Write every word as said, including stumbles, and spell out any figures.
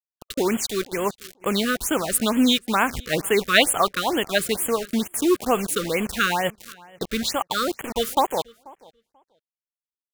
Tonstudio. Und ich habe sowas noch nie gemacht. Also ich weiß auch gar nicht, was jetzt so auf mich zukommt, so mental. Ich bin schon arg überfordert.